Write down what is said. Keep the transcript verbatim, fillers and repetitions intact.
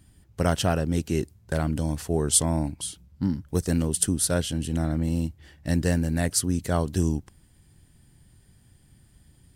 but I try to make it that I'm doing four songs mm. within those two sessions, you know what I mean? And then the next week I'll do